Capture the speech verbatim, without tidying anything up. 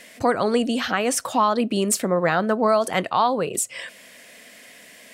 Import only the highest quality beans from around the world and always